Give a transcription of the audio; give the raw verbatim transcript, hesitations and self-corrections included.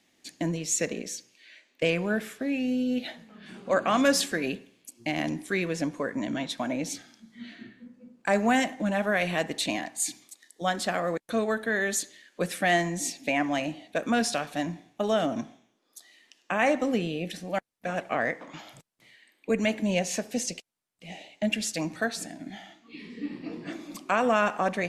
in these cities. They were free, or almost free, and free was important in my twenties. I went whenever I had the chance. Lunch hour with coworkers, with friends, family, but most often alone. I believed learning about art would make me a sophisticated, interesting person, a la Audrey